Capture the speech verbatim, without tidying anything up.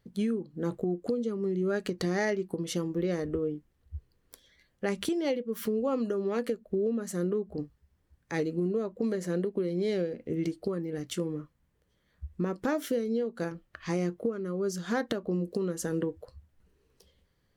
juu na kuukunja mwili wake tayari kumshambulia adui. Lakini alipofungua mdomo wake kuuma sanduku, aligundua kumbe sanduku lenyewe lilikuwa ni la chuma. Mapafu ya nyoka hayakuwa na uwezo hata kumkuna sanduku.